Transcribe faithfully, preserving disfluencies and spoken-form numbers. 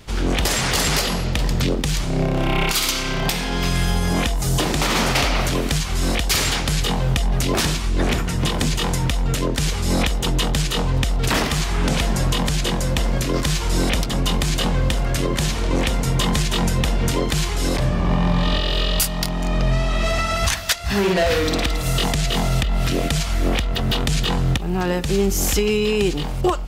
Reload. When I'll have been seen. What?